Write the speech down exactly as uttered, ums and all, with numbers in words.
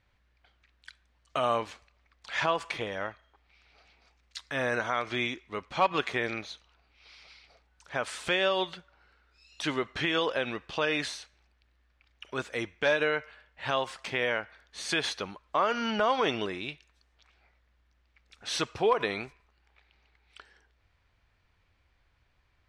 of health care and how the Republicans have failed to repeal and replace with a better health care system, unknowingly supporting